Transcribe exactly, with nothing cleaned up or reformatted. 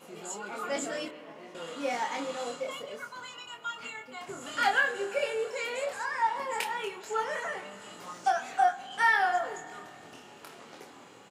Especially, yeah, and you know what this is. I love you, Katy Perry. Uh, you